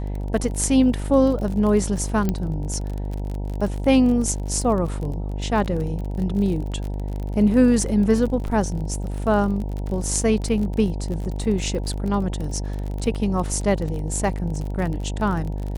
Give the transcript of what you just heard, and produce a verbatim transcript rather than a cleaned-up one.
but it seemed full of noiseless phantoms, of things sorrowful, shadowy, and mute, in whose invisible presence the firm, pulsating beat of the two ships' chronometers, ticking off steadily the seconds of Greenwich time,